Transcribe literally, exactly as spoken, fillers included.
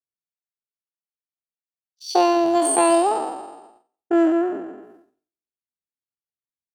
Şöyle söyleyeyim. Hı hı.